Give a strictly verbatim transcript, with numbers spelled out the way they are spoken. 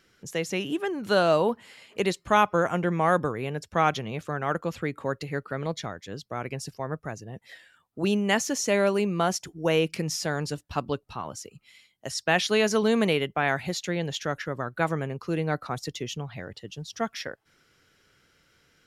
They say even though it is proper under Marbury and its progeny for an Article three court to hear criminal charges brought against a former president, we necessarily must weigh concerns of public policy, especially as illuminated by our history and the structure of our government, including our constitutional heritage and structure.